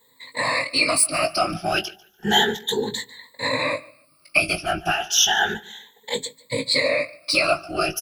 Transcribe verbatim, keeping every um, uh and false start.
Én azt látom, hogy nem tud egyetlen párt sem egy, egy kialakult